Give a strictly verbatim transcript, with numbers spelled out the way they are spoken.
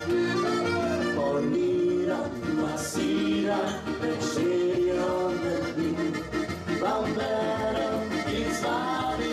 Bonira, Masira, Bescheren, Bambera, die Zwari,